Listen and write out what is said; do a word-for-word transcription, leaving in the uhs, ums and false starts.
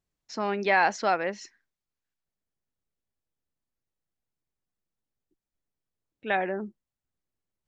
son ya suaves. Claro.